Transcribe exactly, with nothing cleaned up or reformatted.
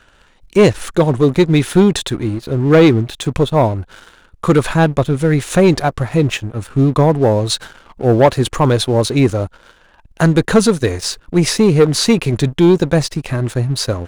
if God will give me food to eat and raiment to put on, could have had but a very faint apprehension of who God was, or what his promise was either, and because of this we see him seeking to do the best he can for himself.